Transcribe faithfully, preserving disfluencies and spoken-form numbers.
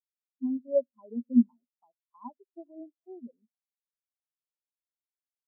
pancreatitis in mice by positively improving